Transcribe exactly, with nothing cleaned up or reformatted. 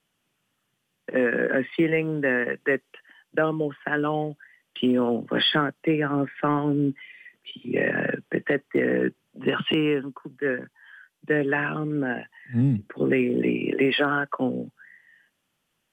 euh, un feeling de, d'être dans mon salon, puis on va chanter ensemble, puis euh, peut-être euh, verser une coupe de, de larmes mmh. pour les, les, les gens qu'on,